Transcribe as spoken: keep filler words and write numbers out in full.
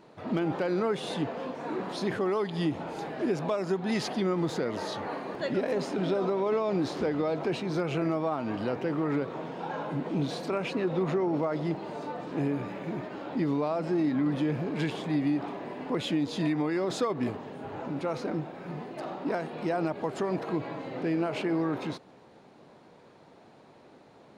mentalności, psychologii jest bardzo bliski memu sercu. Ja jestem zadowolony z tego, ale też i zażenowany, dlatego że strasznie dużo uwagi i władzy, i ludzie życzliwi poświęcili mojej osobie. Tymczasem ja, ja na początku tej naszej uroczystości